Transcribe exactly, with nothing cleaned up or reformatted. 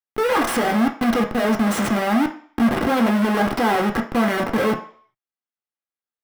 "Yes, sir," interposed Missus Mann, and the foreman who left out with the corner of the